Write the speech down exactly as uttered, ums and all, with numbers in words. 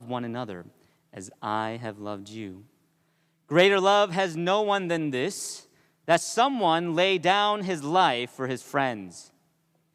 one another as I have loved you. Greater love has no one than this, that someone lay down his life for his friends.